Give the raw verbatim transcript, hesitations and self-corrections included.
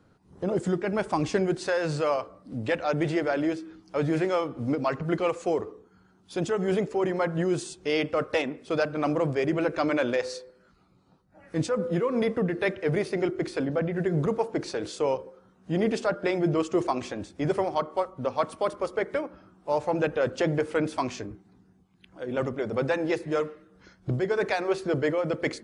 You know, if you look at my function which says uh, get R B G A values, I was using a multiplier of four. So instead of using four, you might use eight or ten, so that the number of variables that come in are less. Instead of, you don't need to detect every single pixel, you might need to take a group of pixels. So you need to start playing with those two functions, either from a hotspot, the hotspots perspective, or from that uh, check difference function. Uh, you'll have to play with it. But then, yes, you're, the bigger the canvas, the bigger the pix